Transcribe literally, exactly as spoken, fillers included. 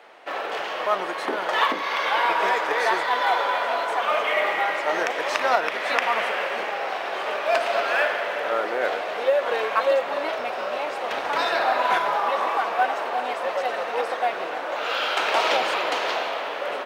Πάνω δεξιά. Καλέ, δεξιά ρε, δεξιά πάνω στο παιδί. Α, ναι ρε. Αυτός που είναι με τη μπλε στο πάνω, πάνω στη γωνία, στο δεξιά, στο κάγκελο. Αυτός είναι.